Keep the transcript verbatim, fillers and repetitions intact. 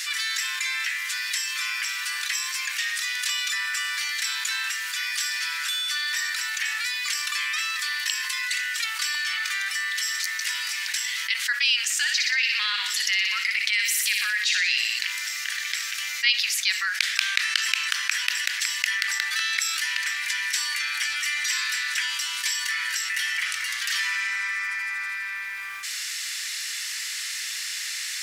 Being such a great model today, we're going to give Skipper a treat. Thank you, Skipper.